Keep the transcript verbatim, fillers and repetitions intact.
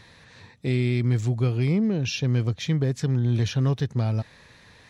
מבוגרים שמבקשים בעצם לשנות את מעלה.